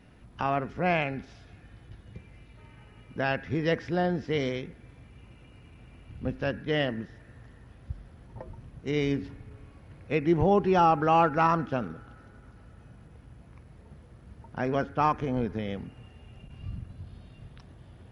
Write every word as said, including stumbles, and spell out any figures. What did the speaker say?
our friends that His Excellency Mister James is a devotee of Lord Ramchandra. I was talking with him.